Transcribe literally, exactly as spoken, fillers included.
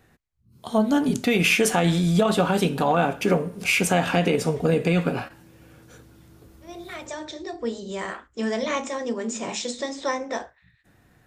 哦，那你对食材要求还挺高呀，这种食材还得从国内背回来。因为辣椒真的不一样，有的辣椒你闻起来是酸酸的，